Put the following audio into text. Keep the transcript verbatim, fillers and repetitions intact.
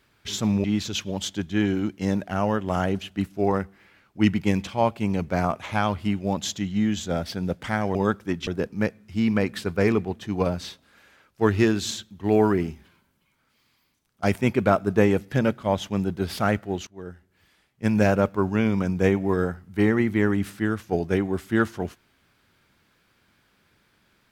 Some Jesus wants to do in our lives before we begin talking about how he wants to use us and the power work that, that he makes available to us for his glory. I think about the day of Pentecost when the disciples were in that upper room and they were very, very fearful. They were fearful